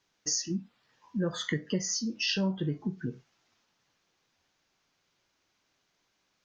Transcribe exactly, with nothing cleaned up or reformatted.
suit lorsque Cassie chante les couplets.